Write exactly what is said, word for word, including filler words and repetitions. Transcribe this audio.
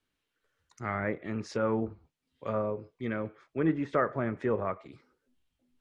All right. And so, uh, you know, when did you start playing field hockey?